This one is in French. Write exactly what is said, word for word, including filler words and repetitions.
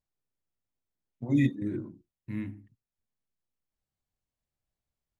Oui, euh, hmm.